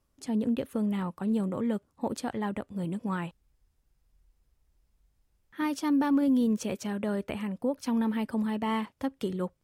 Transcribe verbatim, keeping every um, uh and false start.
cho những địa phương nào có nhiều nỗ lực hỗ trợ lao động người nước ngoài. hai trăm ba mươi nghìn trẻ chào đời tại Hàn Quốc trong năm hai không hai ba, thấp kỷ lục.